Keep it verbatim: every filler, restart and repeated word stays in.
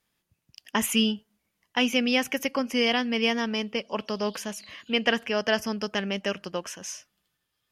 Así, hay semillas que se consideran medianamente ortodoxas, mientras que otras son totalmente ortodoxas.